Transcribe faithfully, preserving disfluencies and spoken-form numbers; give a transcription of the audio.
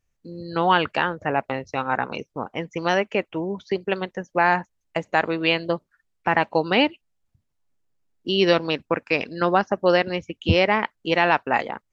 no alcanza la pensión ahora mismo. Encima de que tú simplemente vas a estar viviendo para comer y dormir, porque no vas a poder ni siquiera ir a la playa.